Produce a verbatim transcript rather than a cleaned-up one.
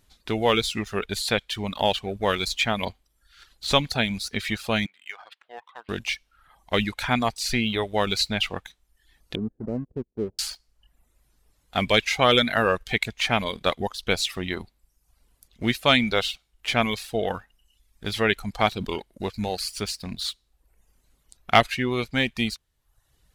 the wireless router is set to an auto wireless channel. Sometimes if you find you have poor coverage or you cannot see your wireless network, then you can unpick this and by trial and error pick a channel that works best for you. We find that channel four is very compatible with most systems. After you have made these